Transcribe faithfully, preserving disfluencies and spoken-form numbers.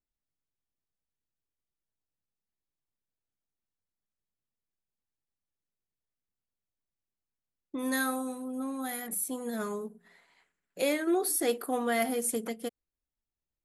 Não, não é assim, não. Eu não sei como é a receita que